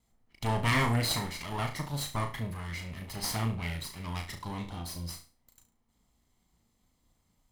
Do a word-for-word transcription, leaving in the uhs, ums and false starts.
Dolbear researched electrical spark conversion into sound waves and electrical impulses.